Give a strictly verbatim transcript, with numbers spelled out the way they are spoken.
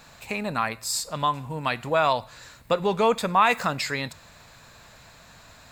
Canaanites among whom I dwell, but will go to my country and